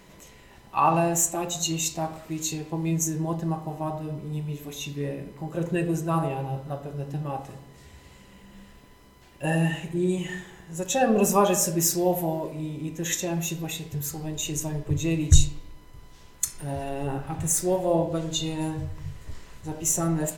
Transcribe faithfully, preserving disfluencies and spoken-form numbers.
Ale stać gdzieś tak, wiecie, pomiędzy młotem a kowadłem i nie mieć właściwie konkretnego zdania na, na pewne tematy. I zacząłem rozważać sobie słowo i, i też chciałem się właśnie tym słowem dzisiaj z wami podzielić. A to słowo będzie zapisane w